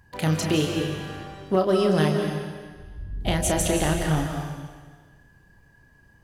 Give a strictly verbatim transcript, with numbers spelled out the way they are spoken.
Come to be. What will you learn? Ancestry dot com